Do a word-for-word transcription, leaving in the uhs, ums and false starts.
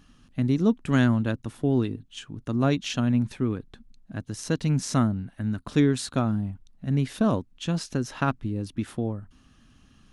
And he looked round at the foliage with the light shining through it, at the setting sun and the clear sky, and he felt just as happy as before.